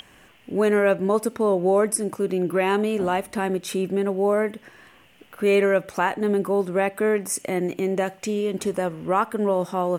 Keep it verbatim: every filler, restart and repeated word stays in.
winner of multiple awards, including Grammy, Lifetime Achievement Award, creator of platinum and gold records, and inductee into the Rock and Roll Hall